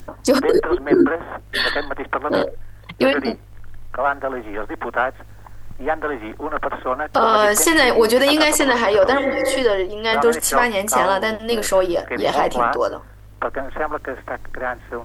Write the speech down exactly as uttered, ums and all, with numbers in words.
d'entre els membres d'aquest mateix Parlament. És a dir, que l'han d'elegir els diputats i han d'elegir una persona que...呃，现在我觉得应该现在还有，但是我们去的应该都是七八年前了，但那个时候也也还挺多的。perquè em sembla que està creant-se